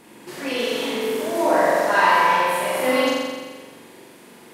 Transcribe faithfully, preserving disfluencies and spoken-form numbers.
three, and four, five, and six. And we